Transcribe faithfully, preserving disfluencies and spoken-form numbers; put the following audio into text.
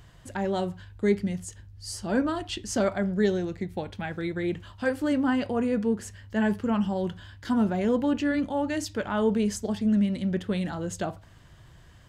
I love Greek myths so much, so I'm really looking forward to my reread. Hopefully my audiobooks that I've put on hold come available during August, but I will be slotting them in in between other stuff.